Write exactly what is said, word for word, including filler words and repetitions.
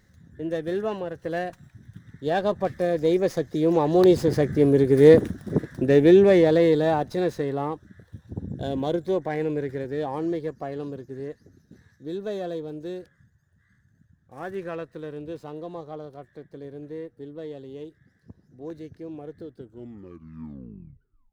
இந்த வில்வ மரத்தில் ஏகப்பட்ட தெய்வ சக்தியும் அமோனிச சக்தியும் இருக்குது. இந்த வில்வ இலையில் அர்ச்சனை செய்யலாம். மருத்துவ பயணம் இருக்கிறது, ஆன்மீக பயணம் இருக்குது. வில்வ இலை வந்து ஆதி காலத்திலிருந்து சங்கம காலகட்டத்திலிருந்து வில்வ இலையை பூஜைக்கும் மருத்துவத்துக்கும்